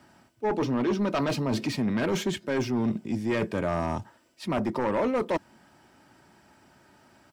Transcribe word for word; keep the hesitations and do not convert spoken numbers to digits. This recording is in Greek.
που όπως γνωρίζουμε τα μέσα μαζικής ενημέρωσης παίζουν ιδιαίτερα σημαντικό ρόλο.